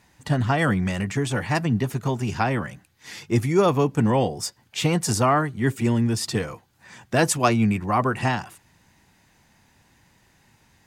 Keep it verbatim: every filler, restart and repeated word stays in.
Ton hiring managers are having difficulty hiring. If you have open roles, chances are you're feeling this too. That's why you need Robert Half.